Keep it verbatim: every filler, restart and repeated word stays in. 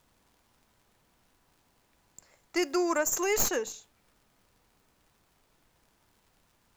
ты дура слышишь